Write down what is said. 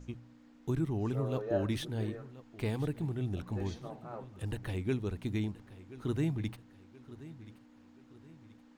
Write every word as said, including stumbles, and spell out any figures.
ഒരു റോളിനുള്ള ഓഡിഷനായി ക്യാമറയ്ക്ക് മുന്നിൽ നിൽക്കുമ്പോൾ എൻ്റെ കൈകൾ വിറയ്ക്കുകയും ഹൃദയം ഇടിക്കും.